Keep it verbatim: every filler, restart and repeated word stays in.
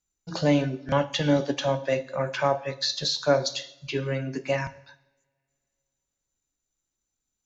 Some claim not to know the topic or topics discussed during the gap.